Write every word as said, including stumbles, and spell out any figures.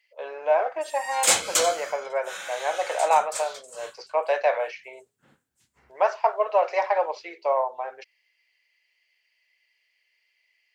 لا ما كانش حاجة غالية، خلي بالك يعني عندك القلعة مثلا التذكرة بتاعتها بعشرين، المتحف برضه هتلاقي حاجة بسيطة، ما مش